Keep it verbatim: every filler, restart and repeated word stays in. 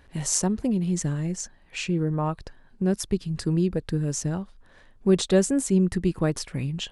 "There's something in his eyes," she remarked, not speaking to me but to herself, "which doesn't seem to be quite strange.